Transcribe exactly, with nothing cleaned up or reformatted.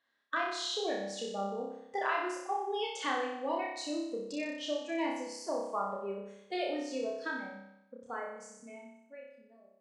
I'm sure, Mister Bumble, that I was only a-telling one or two of the dear children as is so fond of you, that it was you a-coming," replied Missus Man with great humility.